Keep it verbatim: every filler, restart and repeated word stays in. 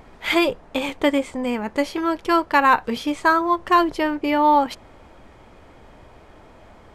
はい、えっとですね、私も今日から牛さんを飼う準備を